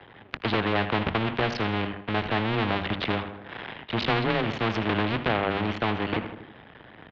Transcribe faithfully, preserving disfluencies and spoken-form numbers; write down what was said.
J'avais un compromis personnel, ma famille et mon futur. J'ai changé la licence de biologie par une licence de lettres.